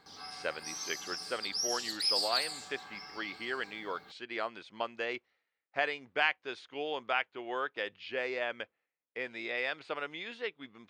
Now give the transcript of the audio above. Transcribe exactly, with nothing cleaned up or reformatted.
seventy-six. We're at seventy-four in Yerushalayim, fifty-three here in New York City on this Monday. Heading back to school and back to work at J M in the A M. Some of the music we've been